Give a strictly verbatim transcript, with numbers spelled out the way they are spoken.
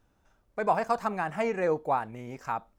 ไปบอกให้เขาทำงานให้เร็วกว่านี้ครับ